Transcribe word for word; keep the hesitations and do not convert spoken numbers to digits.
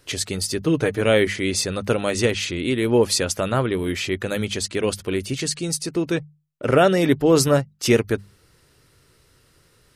институты, опирающиеся на тормозящие или вовсе останавливающие экономический рост политические институты, рано или поздно терпят